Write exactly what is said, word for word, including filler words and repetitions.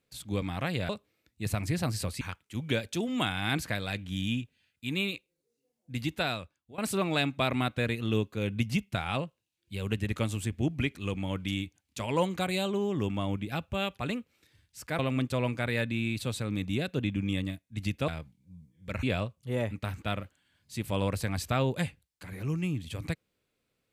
terus gue marah ya, ya sanksi sanksi sosial hak juga. Cuman sekali lagi ini digital. Once lo ngelempar materi lo ke digital, ya udah jadi konsumsi publik. Lo mau dicolong karya lo, lo mau di apa? Paling sekarang mencolong karya di sosial media atau di dunianya digital ya, berhial. Yeah. Entah ntar si followers yang ngasih tahu, eh karya lo nih dicontek.